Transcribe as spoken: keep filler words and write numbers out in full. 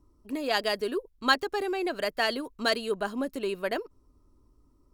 యజ్ఞయాగాదులు, మతపరమైన వ్రతాలు మరియు బహుమతులు ఇవ్వడం.